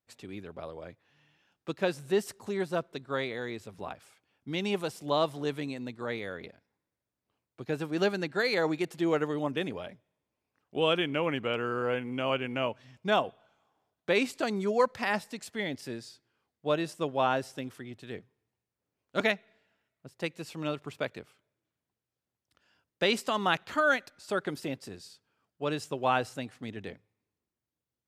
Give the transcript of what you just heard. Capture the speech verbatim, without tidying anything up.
to either, by the way, because this clears up the gray areas of life. Many of us love living in the gray area because if we live in the gray area, we get to do whatever we want anyway. Well, I didn't know any better. Or, no, I didn't know. No. Based on your past experiences, what is the wise thing for you to do? Okay, let's take this from another perspective. Based on my current circumstances, what is the wise thing for me to do?